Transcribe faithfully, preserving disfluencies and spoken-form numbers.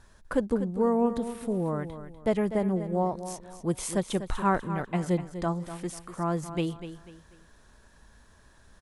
Could the world afford better than a waltz with such a partner as Adolphus Crosby?